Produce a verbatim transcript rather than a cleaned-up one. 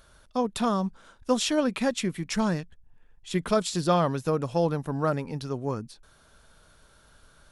"Oh, Tom, they'll surely catch you if you try it." She clutched his arm as though to hold him from running into the woods.